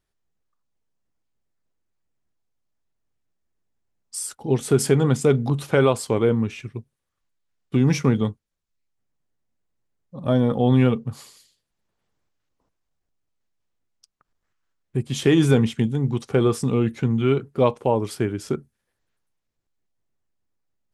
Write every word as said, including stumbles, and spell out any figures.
Scorsese'nin mesela Goodfellas var, en meşhuru. Duymuş muydun? Aynen, onun yönetmeni. Peki şey izlemiş miydin? Goodfellas'ın öykündüğü Godfather serisi.